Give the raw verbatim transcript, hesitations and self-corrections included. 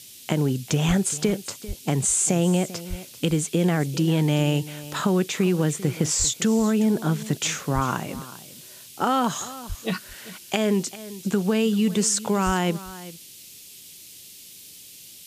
and we danced it and sang it. It is in our D N A. Poetry was the historian of the tribe. Oh, yeah. And the way you describe